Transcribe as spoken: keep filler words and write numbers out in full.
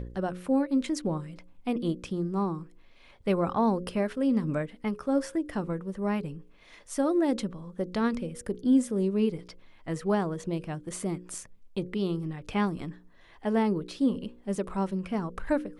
about four inches wide and eighteen long. They were all carefully numbered and closely covered with writing, so legible that Dantes could easily read it, as well as make out the sense, it being in Italian, a language he, as a Provençal, perfectly